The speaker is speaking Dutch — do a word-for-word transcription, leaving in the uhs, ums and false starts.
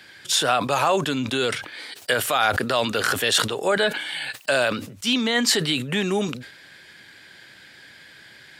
behoudender uh, vaak dan de gevestigde orde. Uh, die mensen die ik nu noem...